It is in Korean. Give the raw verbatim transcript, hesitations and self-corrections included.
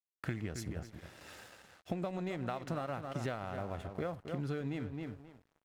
글귀였습니다. 홍당무님, 나부터 나를 아끼자라고 하셨고요. 김소연님,